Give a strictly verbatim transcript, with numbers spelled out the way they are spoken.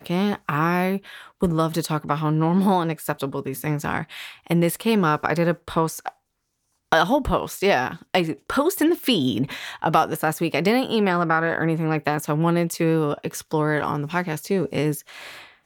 Second, I would love to talk about how normal and acceptable these things are. And this came up. I did a post, a whole post, yeah. I post in the feed about this last week. I didn't email about it or anything like that, so I wanted to explore it on the podcast too, is